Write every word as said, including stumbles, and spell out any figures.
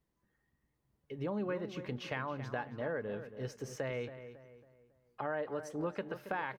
The only way that you can challenge that narrative is to say, all right, let's look at the fact